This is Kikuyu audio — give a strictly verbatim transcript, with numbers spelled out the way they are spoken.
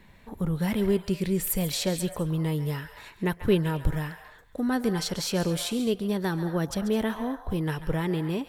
Urugari we degree Celsius ikumi na inya na kwina mbura. Kuma thinacara cia ruciini nginya thaa mugwanja mĩaraho kwina mbura nene